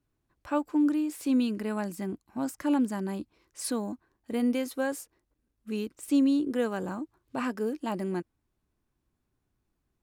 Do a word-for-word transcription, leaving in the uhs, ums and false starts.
फावखुंग्रि सिमी ग्रेवालजों ह'स्त खालामजानाय श' रेन्डेजवास विथ सिमी ग्रेवालआव बाहागो लादोंमोन।